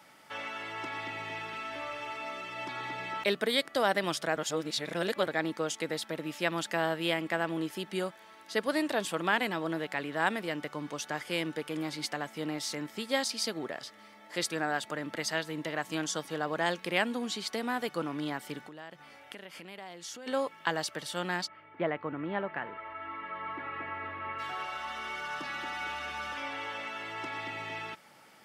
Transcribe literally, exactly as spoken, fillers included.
El proyecto ha demostrado aos diserrole orgánicos que desperdiciamos cada día en cada municipio se pueden transformar en abono de calidad mediante compostaje en pequeñas instalaciones sencillas y seguras, gestionadas por empresas de integración sociolaboral, creando un sistema de economía circular que regenera el suelo, a las personas y a la economía local.